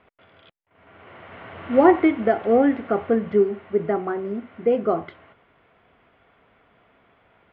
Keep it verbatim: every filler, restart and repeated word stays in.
What did the old couple do with the money they got?